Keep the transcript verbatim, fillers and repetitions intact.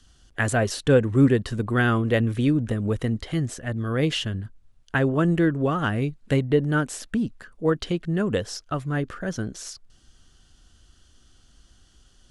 As I stood rooted to the ground and viewed them with intense admiration, I wondered why they did not speak or take notice of my presence.